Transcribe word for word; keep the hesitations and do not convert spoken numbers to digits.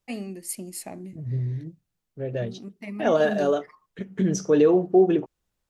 ainda, assim, sabe? Uhum. Verdade. Um, um tema Ela, lindo. ela escolheu um público